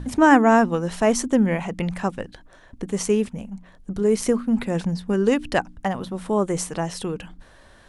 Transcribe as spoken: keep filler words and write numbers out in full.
Since my arrival, the face of the mirror had been covered, but this evening the blue silken curtains were looped up, and it was before this that I stood.